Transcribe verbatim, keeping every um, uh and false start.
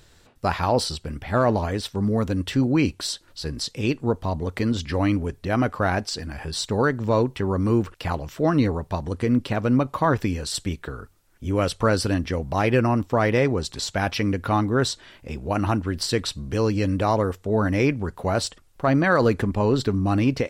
The House has been paralyzed for more than two weeks since eight Republicans joined with Democrats in a historic vote to remove California Republican Kevin McCarthy as Speaker. U S President Joe Biden on Friday was dispatching to Congress a one hundred six billion dollars foreign aid request primarily composed of money to